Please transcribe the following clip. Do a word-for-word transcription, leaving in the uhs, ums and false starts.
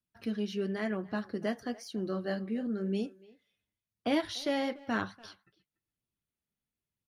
régional en parc d'attractions d'envergure nommé Hershey Park.